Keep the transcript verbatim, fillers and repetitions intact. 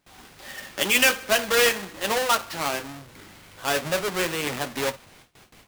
And you know, Banbury, in all that time, I've never really had the opportunity